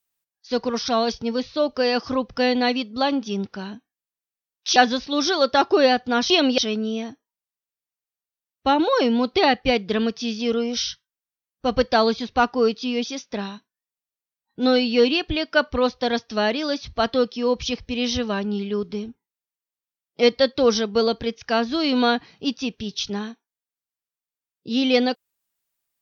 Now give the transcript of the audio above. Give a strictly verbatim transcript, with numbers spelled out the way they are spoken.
сокрушалась невысокая, хрупкая на вид блондинка. «Я заслужила такое отношение!» «По-моему, ты опять драматизируешь», — попыталась успокоить ее сестра. Но ее реплика просто растворилась в потоке общих переживаний Люды. Это тоже было предсказуемо и типично. Елена